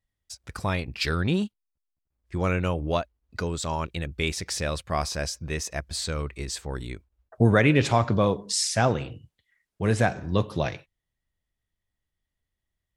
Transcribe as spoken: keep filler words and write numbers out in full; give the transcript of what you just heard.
the client journey. If you want to know what goes on in a basic sales process, this episode is for you. We're ready to talk about selling. What does that look like?